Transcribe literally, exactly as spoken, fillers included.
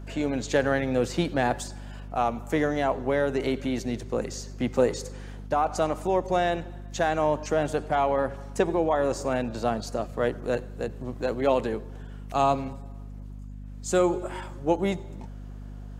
Humans generating those heat maps, um, figuring out where the A Ps need to place, be placed. Dots on a floor plan, channel, transmit power, typical wireless LAN design stuff, right, that, that, that we all do. Um, so what we,